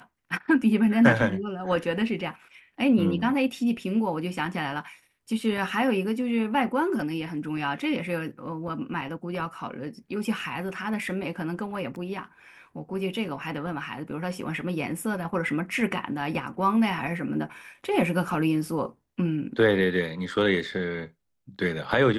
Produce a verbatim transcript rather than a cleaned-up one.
笔记本电脑成功了，我觉得是这样。哎，你你刚才一提起苹果，我就想起来了，就是还有一个就是外观可能也很重要，这也是呃我买的估计要考虑，尤其孩子他的审美可能跟我也不一样，我估计这个我还得问问孩子，比如他喜欢什么颜色的，或者什么质感的，哑光的还是什么的，这也是个考虑因素。嗯。对对对，你说的也是对的。还有